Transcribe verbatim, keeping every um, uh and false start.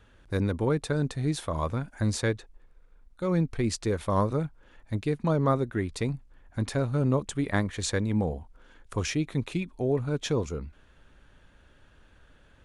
Then the boy turned to his father and said, "Go in peace, dear father, and give my mother greeting, and tell her not to be anxious any more, for she can keep all her children."